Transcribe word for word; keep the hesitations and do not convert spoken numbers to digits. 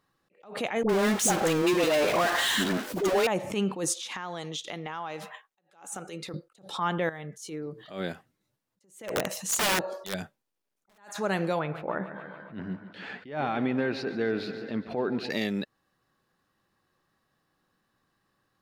okay, I learned something new today, or the way I think was challenged, and now I've, I've got something to, to ponder and to oh yeah to sit with. So yeah, that's what I'm going for. Mm-hmm. Yeah, I mean, there's there's importance in